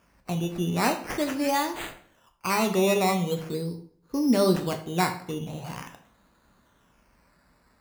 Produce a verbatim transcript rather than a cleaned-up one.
And if you like trivia, I'll go along with you. Who knows what luck we may have.